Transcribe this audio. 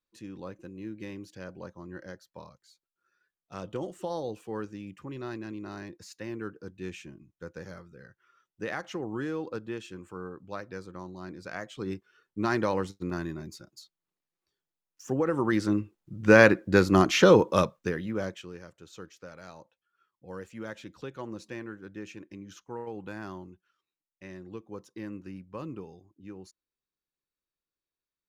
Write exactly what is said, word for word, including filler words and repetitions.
to like the new games tab, like on your Xbox. Uh, don't fall for the twenty-nine ninety-nine standard edition that they have there. The actual real edition for Black Desert Online is actually nine dollars and ninety-nine cents. For whatever reason, that does not show up there. You actually have to search that out. Or if you actually click on the standard edition and you scroll down and look what's in the bundle, you'll